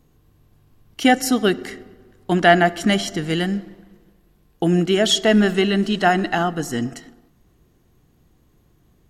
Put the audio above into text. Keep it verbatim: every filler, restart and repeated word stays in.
Kehr zurück, um deiner Knechte willen, um der Stämme willen, die dein Erbe sind.